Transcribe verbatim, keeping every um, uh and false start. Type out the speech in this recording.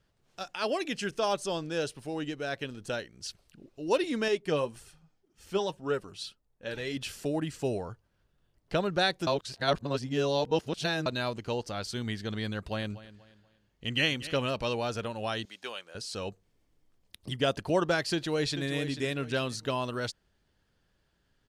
I want to get your thoughts on this before we get back into the Titans. What do you make of Phillip Rivers at age forty-four? Coming back to the Colts, unless you get a little bit now with the Colts, I assume he's going to be in there playing in games coming up. Otherwise, I don't know why he'd be doing this. So you've got the quarterback situation in Indy. Daniel Jones is gone. The rest.